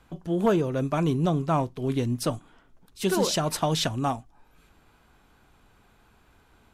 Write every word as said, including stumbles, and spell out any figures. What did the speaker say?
不会有人把你弄到多严重，就是小吵小闹。